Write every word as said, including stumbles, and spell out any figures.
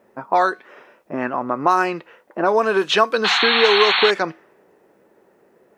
my heart and on my mind. And I wanted to jump in the studio real quick. I'm